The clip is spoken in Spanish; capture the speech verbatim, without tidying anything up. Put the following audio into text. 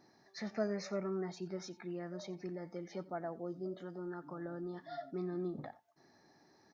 Sus padres fueron nacidos y criados en Filadelfia, Paraguay, dentro de una colonia menonita.